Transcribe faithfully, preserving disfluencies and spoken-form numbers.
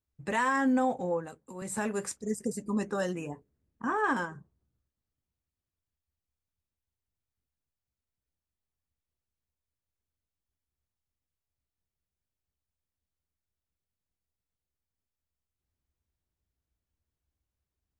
temprano o, la- o es algo express que se come todo el día? Ah,